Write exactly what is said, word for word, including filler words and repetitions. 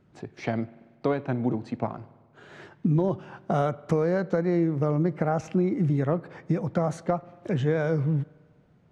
všem. To je ten budoucí plán. No, to je tady velmi krásný výrok. Je otázka, že